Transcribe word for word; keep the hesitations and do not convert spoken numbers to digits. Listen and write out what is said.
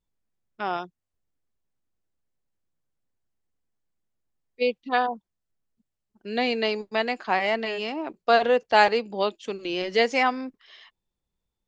हाँ। पेठा नहीं नहीं, मैंने खाया नहीं है, पर तारीफ बहुत सुनी है। जैसे हम